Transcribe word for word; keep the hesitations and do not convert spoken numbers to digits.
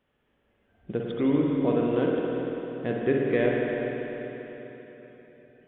The screws for the nut at this gap